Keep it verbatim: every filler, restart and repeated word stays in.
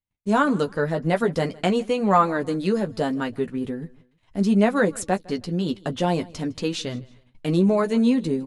The onlooker had never done anything wronger than you have done, my good reader, and he never expected to meet a giant temptation any more than you do.